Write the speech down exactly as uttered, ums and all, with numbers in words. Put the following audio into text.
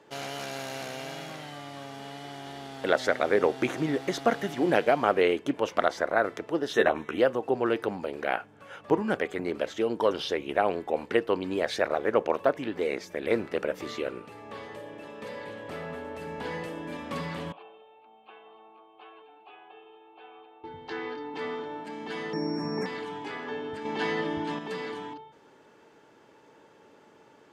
El aserradero Pigmill es parte de una gama de equipos para serrar que puede ser ampliado como le convenga. Por una pequeña inversión conseguirá un completo mini aserradero portátil de excelente precisión.